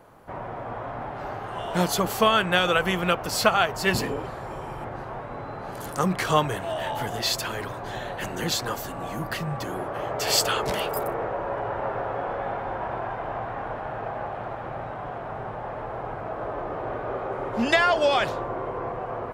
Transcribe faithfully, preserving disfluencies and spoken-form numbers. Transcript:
Not so fun now that I've evened up the sides, is it? I'm coming for this title, and there's nothing you can do to stop me. Now what?